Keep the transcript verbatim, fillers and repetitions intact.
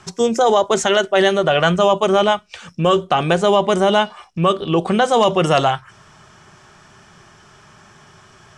वस्तूंचा वापर सगळ्यात पहिल्यांदा दगडांचा वापर झाला, मग तांब्याचा वापर झाला, मग लोखंडाचा वापर झाला.